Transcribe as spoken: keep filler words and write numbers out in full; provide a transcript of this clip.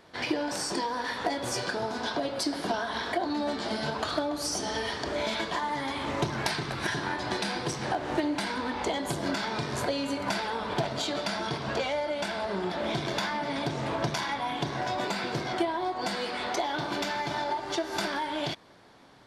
Pure star, let's go way too far. Come a little closer. I up and down, dancing on this lazy cloud, but you wanna get it on. I I got me down, I electrify.